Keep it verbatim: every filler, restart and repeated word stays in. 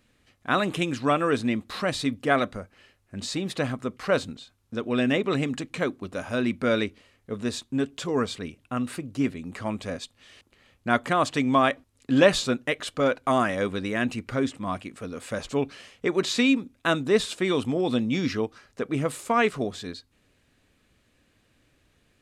Alan King's runner is an impressive galloper and seems to have the presence that will enable him to cope with the hurly-burly of this notoriously unforgiving contest. Now, casting my less than expert eye over the anti-post market for the festival, it would seem, and this feels more than usual, that we have five horses